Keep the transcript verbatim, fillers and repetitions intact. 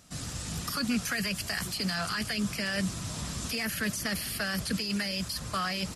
couldn't predict that, you know. I think uh, the efforts have uh, to be made by